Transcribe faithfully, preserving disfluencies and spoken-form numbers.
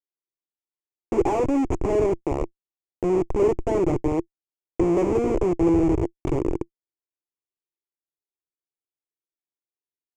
The album's title track and placed on record in memory of William James.